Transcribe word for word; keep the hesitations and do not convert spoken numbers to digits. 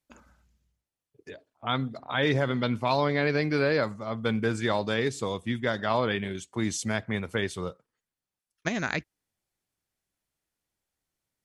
Yeah, I'm. I haven't been following anything today. I've I've been busy all day. So if you've got Golladay news, please smack me in the face with it. Man, I